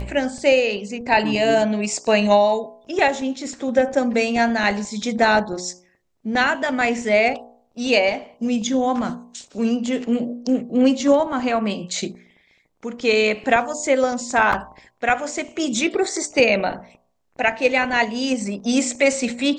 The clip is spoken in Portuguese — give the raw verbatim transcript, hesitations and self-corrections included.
francês, italiano, uhum. espanhol, e a gente estuda também análise de dados. Nada mais é e é um idioma, um, idi- um, um, um idioma realmente. Porque para você lançar, para você pedir para o sistema para que ele analise e especifique